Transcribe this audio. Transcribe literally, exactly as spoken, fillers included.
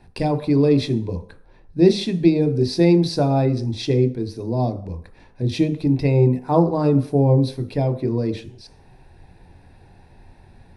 calculation book. This should be of the same size and shape as the logbook and should contain outline forms for calculations.